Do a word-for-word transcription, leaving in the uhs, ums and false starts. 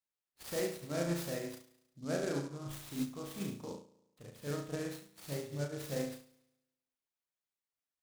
seis nueve seis, nueve uno cinco cinco, tres cero tres, seis nueve seis,